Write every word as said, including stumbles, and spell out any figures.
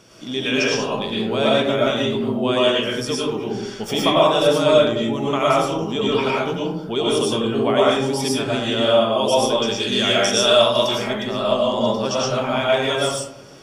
للعشره، لان واجب عليه ان هو يعرف زوجته. وفي بعض الازواج بيكون مع زوجته بيقضي حاجته ويوصل اللي هو عايزه ويسيبها هي وصلت اللي هي عايزاها قضت حاجتها ما قضتهاش اهم حاجه نفسه.